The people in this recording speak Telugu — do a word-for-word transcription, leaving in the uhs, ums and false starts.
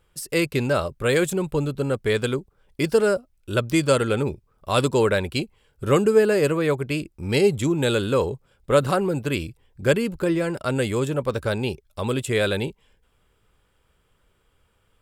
ఎస్ఏ కింద ప్రయోజనం పొందుతున్న పేదలు, ఇతర లబ్ధిదారులను ఆదుకోవడానికి రెండువేల ఇరవై ఒకటి మే, జూన్ నెలల్లో ప్రధాన్ మంత్రి గరీబ్ కల్యాణ్ అన్న యోజన పథకాన్ని అమలు చేయాలని